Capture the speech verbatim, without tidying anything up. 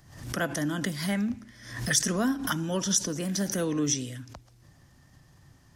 Prop de Nottingham es troba amb molts estudiants de teologia.